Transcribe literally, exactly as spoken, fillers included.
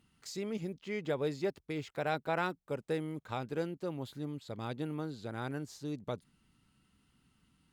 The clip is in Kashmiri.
قسیمہٕ ہندچہِ جوازِیت پیش کران کران کٔر تٔمۍ خاندرن تہٕ مُسلم سماجن منٛز زنانَن سۭتۍ بد.